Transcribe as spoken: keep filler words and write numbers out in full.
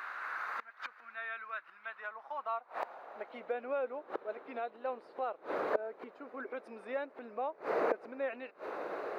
كما كتشوفوا هنايا الواد الماء ديالو خضر ما كيبان والو، ولكن هذا اللون الصفار كيتشوفوا الحوت مزيان في الماء، كنتمنى يعني